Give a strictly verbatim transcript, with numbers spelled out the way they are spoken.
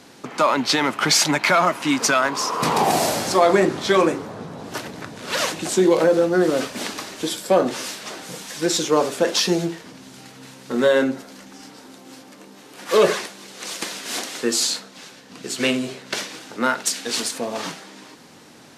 Dot and Jim have christened the car a few times. So I win, surely. You can see what I had done anyway. Just for fun. Because this is rather fetching. And then... Ugh! This is me. And that is as far